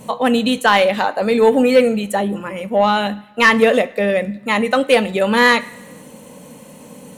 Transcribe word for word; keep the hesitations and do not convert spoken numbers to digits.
วันนี้ดีใจค่ะแต่ไม่รู้ว่าพรุ่งนี้จะยังดีใจอยู่ไหมเพราะว่างานเยอะเหลือเกินงานที่ต้องเตรียมเยอะมาก